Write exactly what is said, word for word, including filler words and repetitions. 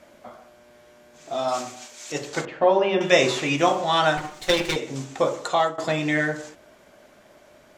Um, it's petroleum based, so you don't want to take it and put carb cleaner